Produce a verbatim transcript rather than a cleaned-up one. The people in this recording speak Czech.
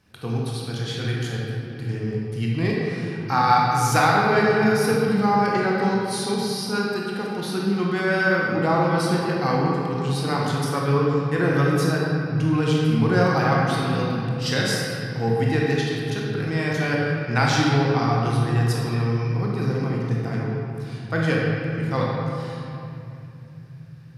k tomu, co jsme řešili před dvěmi týdny. A zároveň se podíváme i na to, co se teďka v poslední době událo ve světě aut, protože se nám představil jeden velice důležitý model a já už jsem měl čest ho vidět ještě v předpremiéře naživo a dozvědět se o něm hodně zajímavých detailů. Takže, Michale,